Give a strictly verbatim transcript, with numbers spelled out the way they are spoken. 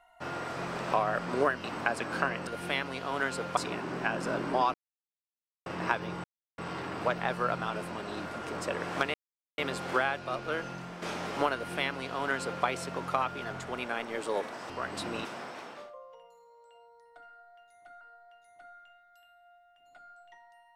are more as a current. The family owners of as a model, having whatever amount of money you can consider. My name is Brad Butler. I'm one of the family owners of Bicycle Coffee, and I'm twenty-nine years old. Important to me.